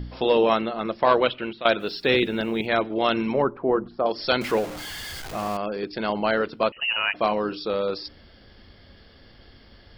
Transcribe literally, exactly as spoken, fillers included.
flow on the, on the far western side of the state, and then we have one more towards south central. Uh, it's in Elmira. It's about two and a half hours uh,